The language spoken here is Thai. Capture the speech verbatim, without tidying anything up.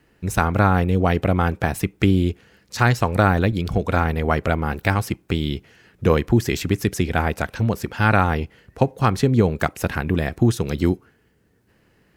หญิงสามรายในวัยประมาณแปดสิบปีชายสองรายและหญิงหกรายในวัยประมาณเก้าสิบปีโดยผู้เสียชีวิตสิบสี่รายจากทั้งหมดสิบห้ารายพบความเชื่อมโยงกับสถานดูแลผู้สูงอายุ